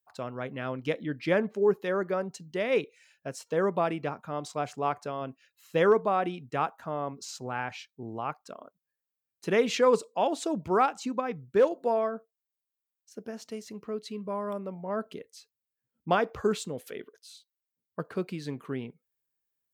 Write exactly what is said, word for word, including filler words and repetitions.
On right now and get your Gen four Theragun today. That's therabody.com slash locked on. Therabody.com slash locked on. Today's show is also brought to you by Built Bar. It's the best tasting protein bar on the market. My personal favorites are cookies and cream.